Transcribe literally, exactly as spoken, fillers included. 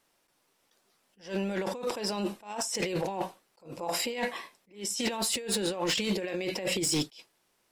Je ne me le représente pas célébrant, comme Porphyre, les silencieuses orgies de la métaphysique.